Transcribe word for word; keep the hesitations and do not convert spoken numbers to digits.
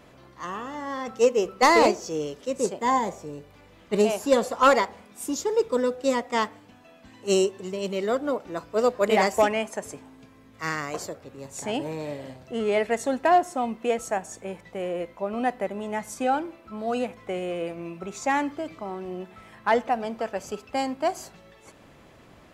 Ah, qué detalle, ¿sí? qué detalle. Sí. Precioso. Ahora, si yo le coloqué acá, eh, en el horno, ¿los puedo poner Las así? pones así. Ah, eso quería saber. ¿Sí? Y el resultado son piezas este, con una terminación muy este, brillante, con altamente resistentes.